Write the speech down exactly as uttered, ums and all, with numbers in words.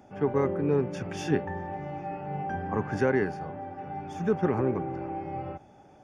투표가 끝나는 즉시 바로 그 자리에서 수개표를 하는 겁니다.